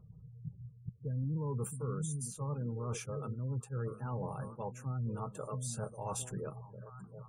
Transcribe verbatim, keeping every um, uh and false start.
Danilo the First sought in Russia a military ally while trying not to upset Austria.